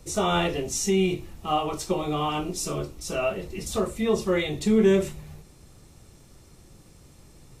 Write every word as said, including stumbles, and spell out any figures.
inside and see uh, what's going on. So it's, uh, it, it sort of feels very intuitive.